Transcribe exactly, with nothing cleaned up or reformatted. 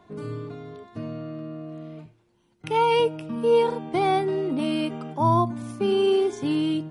Kijk, hier ben ik op visite.